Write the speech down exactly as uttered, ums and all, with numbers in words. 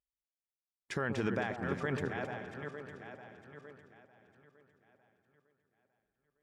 Turn to the back of the printer.